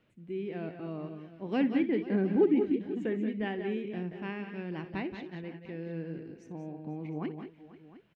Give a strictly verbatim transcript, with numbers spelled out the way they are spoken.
Décidé, euh, a relevé le, un beau défi, celui d'aller euh, faire euh, la pêche avec euh, son conjoint.